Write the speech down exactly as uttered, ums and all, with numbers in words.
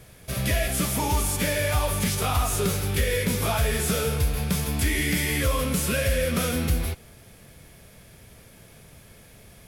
Geh zu Fuß, geh auf die Straße, gegen Preise, die uns lähmen.